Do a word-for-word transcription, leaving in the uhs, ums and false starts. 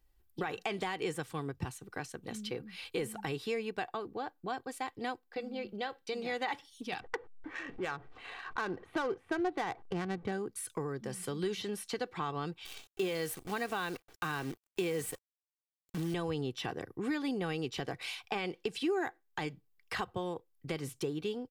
Right. And that is a form of passive aggressiveness mm-hmm. too, is I hear you, but oh, what, what was that? Nope. Couldn't hear you. Nope. Didn't yeah. hear that. Yeah. yeah. Um, so some of the antidotes or the mm-hmm. solutions to the problem is one of them um, is knowing each other, really knowing each other. And if you are a couple that is dating,